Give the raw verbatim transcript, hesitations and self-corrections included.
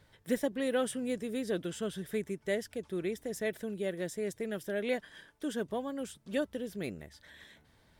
Δεν θα πληρώσουν για τη βίζα τους όσοι φοιτητές και τουρίστες έρθουν για εργασία στην Αυστραλία τους επόμενους δύο-τρεις μήνες.